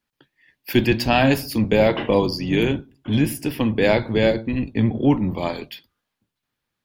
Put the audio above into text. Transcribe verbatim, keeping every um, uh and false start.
Für Details zum Bergbau siehe: Liste von Bergwerken im Odenwald.